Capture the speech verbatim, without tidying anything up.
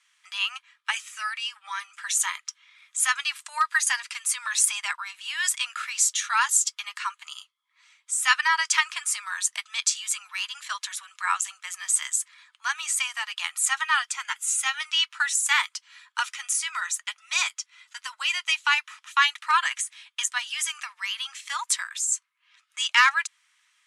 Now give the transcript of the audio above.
by thirty-one percent. seventy-four percent of consumers say that reviews increase trust in a company. seven out of ten consumers admit to using rating filters when browsing businesses. Let me say that again. seven out of ten, that's seventy percent of consumers admit that the way that they find, find products is by using the rating filters. The average